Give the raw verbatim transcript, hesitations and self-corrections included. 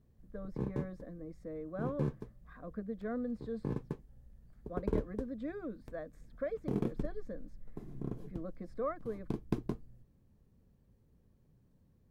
those years and they say, well, how could the Germans just want to get rid of the Jews? That's crazy, they're citizens. If you look historically,